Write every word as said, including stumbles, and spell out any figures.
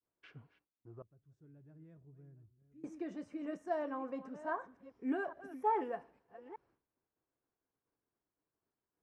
Ne va pas tout seul là derrière, Rouben. Puisque je suis le seul à enlever tout ça, le seul